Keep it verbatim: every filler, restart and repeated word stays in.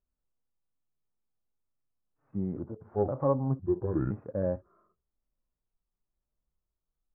Sim, eu tô falando muito. Eu parei. É.